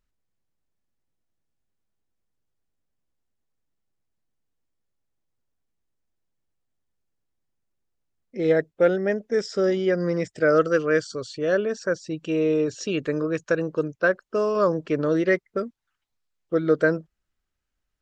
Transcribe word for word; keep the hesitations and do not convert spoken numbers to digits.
Eh, actualmente soy administrador de redes sociales, así que sí, tengo que estar en contacto, aunque no directo. Por lo tanto,